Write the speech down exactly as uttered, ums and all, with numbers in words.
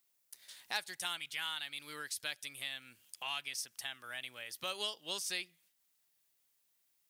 After Tommy John, I mean, we were expecting him August, September anyways, but we'll we'll see.